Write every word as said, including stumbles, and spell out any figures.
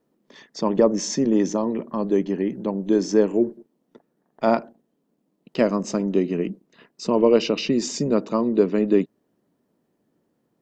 Si on regarde ici les angles en degrés, donc de zéro à quarante-cinq degrés. Si on va rechercher ici notre angle de vingt degrés,